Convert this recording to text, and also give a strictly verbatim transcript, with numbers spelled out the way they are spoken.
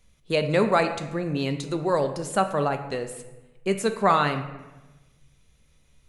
He had no right to bring me into the world to suffer like this. It's a crime.